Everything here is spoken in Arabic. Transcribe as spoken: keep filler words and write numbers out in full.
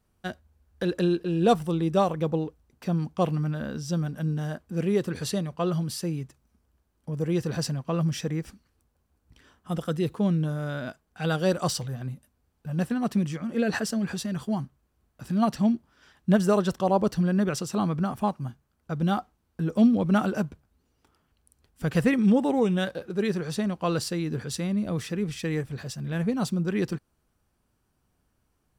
اللفظ اللي دار قبل كم قرن من الزمن أن ذرية الحسين يقال لهم السيد وذرية الحسن يقال لهم الشريف، هذا قد يكون على غير أصل، يعني لأن اثنيناتهم يرجعون إلى الحسن والحسين إخوان، اثنيناتهم نفس درجة قرابتهم للنبي عليه الصلاة والسلام، أبناء فاطمة، أبناء الأم وأبناء الأب. فكثير مو ضروري أن ذرية الحسين يقال للسيد الحسيني أو الشريف الشريف الحسني، لأن في ناس من ذرية